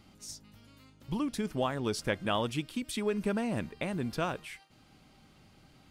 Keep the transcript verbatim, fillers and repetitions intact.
Bluetooth wireless technology keeps you in command and in touch.